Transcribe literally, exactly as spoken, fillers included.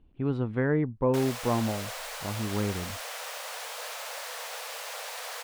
He was a very Beau Brummel while he waited.